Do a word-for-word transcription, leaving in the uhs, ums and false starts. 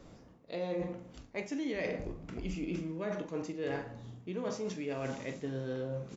and actually right if you if you want to consider ah you know since we are at the